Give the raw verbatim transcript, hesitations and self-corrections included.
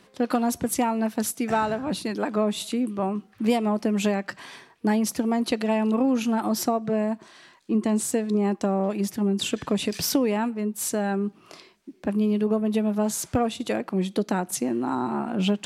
tylko na specjalne festiwale właśnie dla gości, bo wiemy o tym, że jak na instrumencie grają różne osoby intensywnie, to instrument szybko się psuje, więc um, pewnie niedługo będziemy was prosić o jakąś dotację na rzecz